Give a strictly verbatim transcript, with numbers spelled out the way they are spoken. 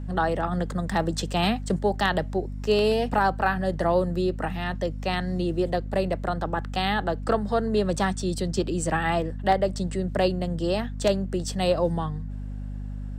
đòi rong được nông khai vị trí cá chấm po cá để phụ kê prao prao nơi drone vi praha từ can đi việt đặc prey để pron tập bát cá đòi krom hôn miền mà cha chi chôn chết Israel đã được chinh chun prey nâng ghé tranh bị này ô mong